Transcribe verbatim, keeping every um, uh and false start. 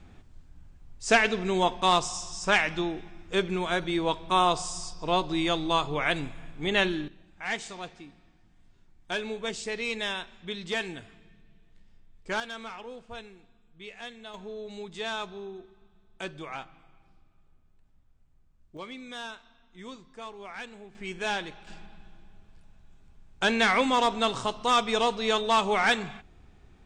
سعد بن وقاص سعد ابن أبي وقاص رضي الله عنه من العشرة المبشرين بالجنة، كان معروفا بأنه مجاب الدعاء، ومما يذكر عنه في ذلك أن عمر بن الخطاب رضي الله عنه